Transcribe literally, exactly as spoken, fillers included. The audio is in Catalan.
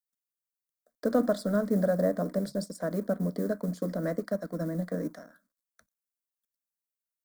Tot el personal tindrà dret al temps necessari per motiu de consulta mèdica degudament acreditada.